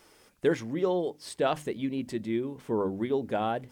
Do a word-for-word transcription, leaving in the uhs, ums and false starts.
There's real stuff that you need to do for a real God